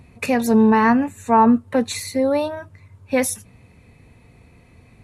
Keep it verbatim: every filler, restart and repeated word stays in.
keeps a man from pursuing his